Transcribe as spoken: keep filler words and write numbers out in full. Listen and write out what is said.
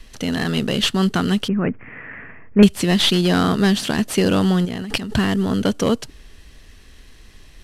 Én elmébe is mondtam neki, hogy légy szíves így a menstruációról, mondjál nekem pár mondatot.